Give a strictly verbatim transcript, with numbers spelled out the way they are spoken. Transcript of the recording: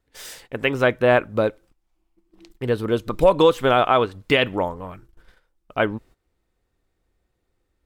and things like that. But it is what it is. But Paul Goldschmidt, I, I was dead wrong on. I